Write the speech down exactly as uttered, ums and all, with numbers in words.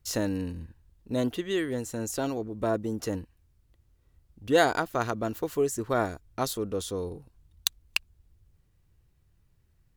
kyɛn. Nantwi bi rensɛnsɛn wɔ bobaa bi nkyɛn. Dua a afa haban foforɔ si hɔ a aso dɔsɔɔ.